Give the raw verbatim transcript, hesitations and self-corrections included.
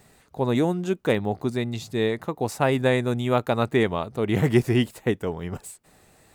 このよんじゅっかい目前にして過去最大のにわかなテーマ取り上げていきたいと思います。